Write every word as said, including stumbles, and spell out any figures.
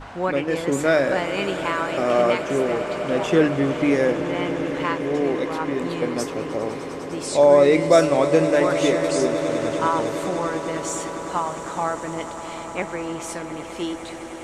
what it is, but anyhow it connects them together. Natural beauty है वो experience करना चाहता हूँ और एक बार नॉर्दर्न लाइट्स भी एक्सपीरियंस करना चाहता हूँ for this polycarbonate every so many feet